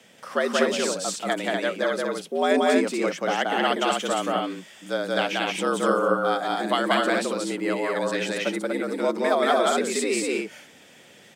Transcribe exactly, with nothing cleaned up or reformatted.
credulous of Kenny. There, there, there was plenty of pushback, and not just from the, the National Observer, uh, and environmentalist media organizations, but even the Globe and Mail and others, C B C.